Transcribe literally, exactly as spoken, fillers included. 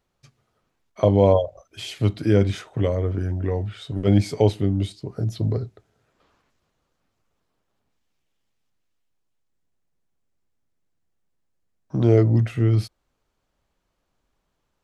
Aber ich würde eher die Schokolade wählen, glaube ich. So, wenn ich es auswählen müsste, eins von beiden. Ja, gut, tschüss.